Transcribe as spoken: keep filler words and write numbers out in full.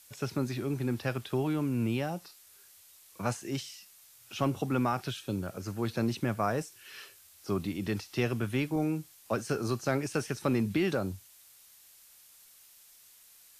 dass man sich irgendwie einem Territorium nähert, was ich schon problematisch finde. Also wo ich dann nicht mehr weiß, so die identitäre Bewegung, ist das, sozusagen ist das jetzt von den Bildern